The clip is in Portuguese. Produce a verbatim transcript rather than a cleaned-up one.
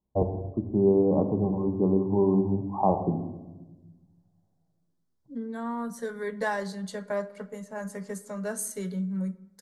É porque a tecnologia ela evolui muito rápido. Nossa, é verdade. Não tinha parado pra pensar nessa questão da Siri. Muito